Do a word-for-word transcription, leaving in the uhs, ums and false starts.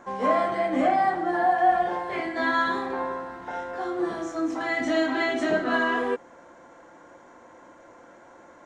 In den Himmel hinein, komm, lass uns bitte, bitte bei.